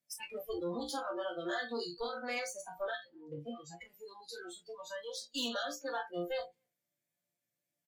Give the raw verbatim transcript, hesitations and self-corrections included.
está creciendo mucho, Ramón Donayo y Cornes, esta zona, decimos, ha crecido mucho en los últimos años y más que va a crecer.